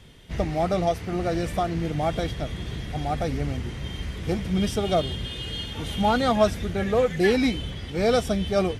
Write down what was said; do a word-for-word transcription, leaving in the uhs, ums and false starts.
Model హాస్పిటల్గా చేస్తా అని మీరు మాట ఇస్తారు, ఆ మాట ఏమైంది? హెల్త్ మినిస్టర్ గారు ఉస్మానియా హాస్పిటల్లో డైలీ వేల సంఖ్యలో